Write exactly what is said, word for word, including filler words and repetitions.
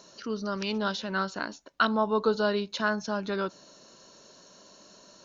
روزنامه‌ای ناشناس است، اما بگذارید چند سال جلوتر